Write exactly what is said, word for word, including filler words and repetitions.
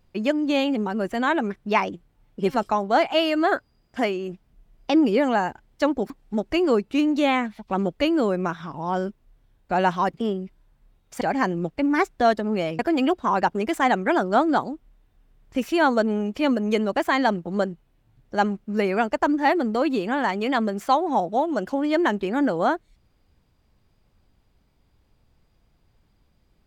Dân gian thì mọi người sẽ nói là mặt dày. Và còn với em á, thì em nghĩ rằng là trong cuộc một cái người chuyên gia hoặc là một cái người mà họ gọi là họ sẽ trở thành một cái master trong nghề, có những lúc họ gặp những cái sai lầm rất là ngớ ngẩn. Thì khi mà mình khi mà mình nhìn vào cái sai lầm của mình, làm liệu rằng cái tâm thế mình đối diện đó là như nào, mình xấu hổ, mình không dám làm chuyện đó nữa.